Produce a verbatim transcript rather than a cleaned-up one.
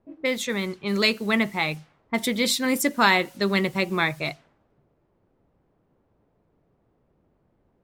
fishermen in Lake Winnipeg have traditionally supplied the Winnipeg market.